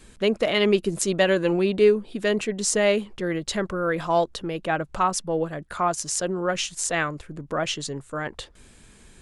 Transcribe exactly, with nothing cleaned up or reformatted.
"Think the enemy can see better than we do?" he ventured to say, during a temporary halt to make out if possible what had caused the sudden rush of sound through the bushes in front.